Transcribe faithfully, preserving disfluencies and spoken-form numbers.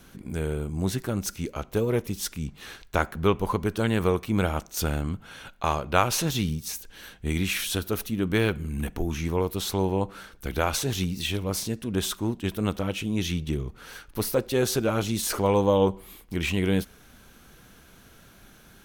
muzikantský a teoretický, tak byl pochopitelně velkým rádcem a dá se říct, i když se to v té době nepoužívalo to slovo, tak dá se říct, že vlastně tu desku, že to natáčení řídil. V podstatě se dá říct, schvaloval, když někdo něco